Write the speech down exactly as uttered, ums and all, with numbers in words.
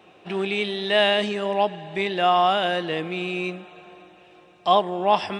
الحمد لله رب العالمين الرحمن